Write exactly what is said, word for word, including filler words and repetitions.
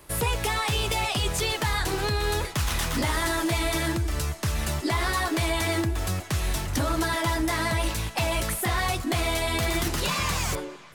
世界で一番ラーメンラーメン止まらないエクサイトメント